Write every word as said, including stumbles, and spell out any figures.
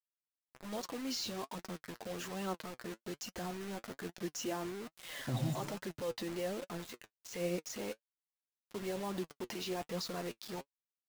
notre mission en tant que conjoint, en tant que petit ami, en tant que petit ami, mm-hmm. en tant que partenaire, c'est, c'est premièrement de protéger la personne avec qui on